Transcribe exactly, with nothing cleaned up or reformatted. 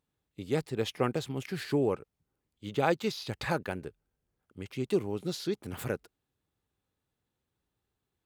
یتھ ریسٹورینٹس منٛز چھ شور۔ یہ جاے چھےٚ سیٹھاہ گندٕ۔ مےٚ چھ ییٚتہ روزنس سۭتۍ نفرت۔